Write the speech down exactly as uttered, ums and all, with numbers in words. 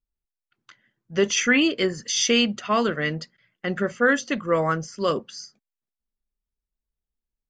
The tree is shade-tolerant and prefers to grow on slopes.